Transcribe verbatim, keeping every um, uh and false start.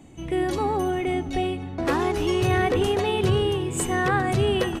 मोड़ पे आधी आधी मिली सारी